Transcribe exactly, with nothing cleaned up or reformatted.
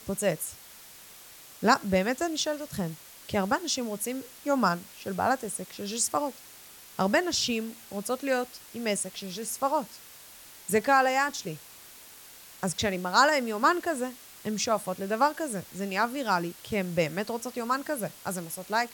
פוצץ. לא, באמת אני שואלת אתכם, כי הרבה אנשים רוצים יומן של בעלת עסק של שש ספרות. הרבה נשים רוצות להיות עם עסק של שש ספרות. זה קהל היעד שלי. אז כשאני מראה להם יומן כזה, הן שואפות לדבר כזה. זה נהיה ויראלי, כי הן באמת רוצות יומן כזה. אז הן עושות לייק.